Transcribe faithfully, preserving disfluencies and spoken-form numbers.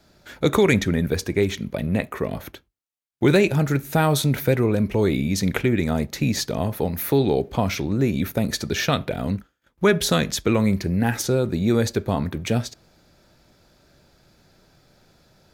according to an investigation by Netcraft. With eight hundred thousand federal employees, including I T staff, on full or partial leave thanks to the shutdown, websites belonging to NASA, the U S Department of Justice,